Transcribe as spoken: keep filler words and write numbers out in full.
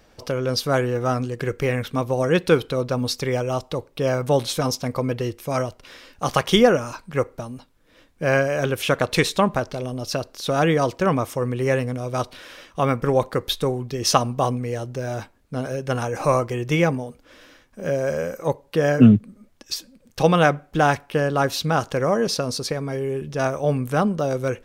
eller en Sverigevänlig gruppering som har varit ute och demonstrerat och eh, våldsvänstern kommer dit för att attackera gruppen eh, eller försöka tysta dem på ett eller annat sätt, så är det ju alltid de här formuleringarna över att ja, men bråk uppstod i samband med eh, den här högerdemon. Eh, och eh, mm. tar man den här Black Lives Matter-rörelsen så ser man ju det här omvända över